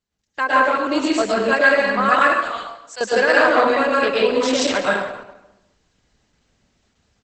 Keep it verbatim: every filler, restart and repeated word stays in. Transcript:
ताका पुलीस अधिकाऱ्याक मार सतरा नोव्हेंबर एकोणीसशे अठरा